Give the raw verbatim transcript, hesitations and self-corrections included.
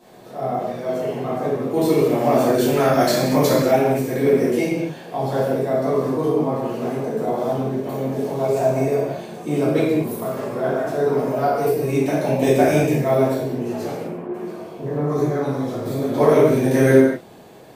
El curso lo que vamos a hacer es una acción concertada del Ministerio de aquí. Vamos a explicar todos los recursos, vamos a tener gente trabajando directamente con la alcaldía y las víctimas para que puedan acceder de manera expedita, completa e integral a la sensibilización. Por lo que tiene que ver